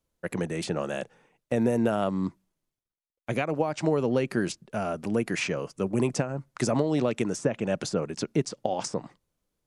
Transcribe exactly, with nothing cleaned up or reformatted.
recommendation on that. And then um, I got to watch more of the Lakers, uh, the Lakers show, The Winning Time, because I'm only like in the second episode. It's it's awesome.